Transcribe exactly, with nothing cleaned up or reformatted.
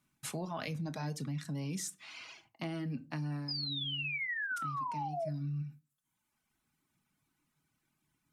voor al even naar buiten ben geweest. En um, even kijken.